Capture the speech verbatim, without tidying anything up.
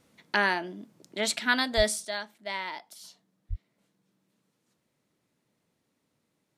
Um, just kind of the stuff that